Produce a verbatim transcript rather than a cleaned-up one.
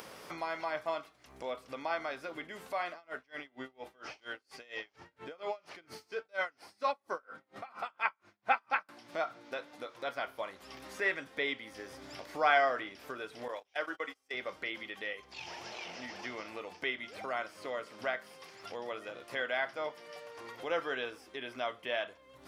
My My hunt, but the My Mys that we do find on our journey, we will for sure save. The other ones can sit there and suffer. that, that, that's not funny. Saving babies is a priority for this world. Everybody save a baby today. You're doing little baby Tyrannosaurus Rex, or what is that, a pterodactyl? Whatever it is, it is now dead.